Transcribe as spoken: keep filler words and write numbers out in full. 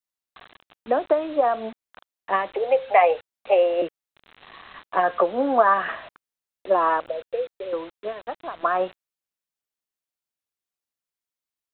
Nói tới um, à, chữ nít này thì à, cũng à, là một cái điều rất là may.